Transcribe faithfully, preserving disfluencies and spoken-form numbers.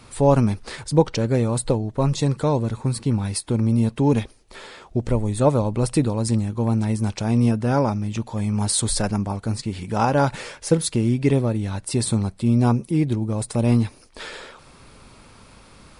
forme, zbog čega je ostao upamćen kao vrhunski majstor minijature. Upravo iz ove oblasti dolaze njegova najznačajnija dela, među kojima su sedam balkanskih igara, srpske igre, varijacije sonatina i druga ostvarenja.